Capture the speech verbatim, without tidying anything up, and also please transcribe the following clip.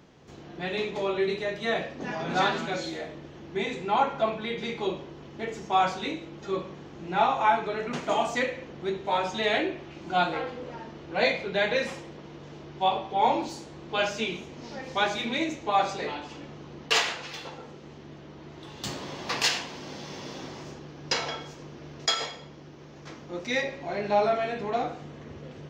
मैंने इनको ऑलरेडी क्या किया है, ब्लांच कर दिया है, means not completely cook, it's partially cook. Now I am going to toss it with parsley and garlic, right? So that is पॉम्स Parsi. Parsley means parsley. Okay, oil डाला मैंने थोड़ा.